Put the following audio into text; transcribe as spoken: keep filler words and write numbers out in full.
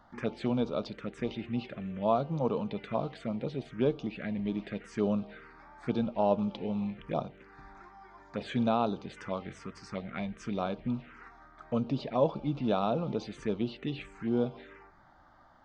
Meditation ist also tatsächlich nicht am Morgen oder unter Tag, sondern das ist wirklich eine Meditation für den Abend, um ja, das Finale des Tages sozusagen einzuleiten und dich auch ideal, und das ist sehr wichtig, für